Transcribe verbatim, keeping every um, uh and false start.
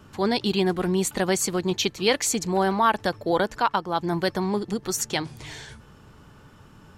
Фона Ирина Бурмистрова. Сегодня четверг, седьмое марта. Коротко о главном в этом выпуске.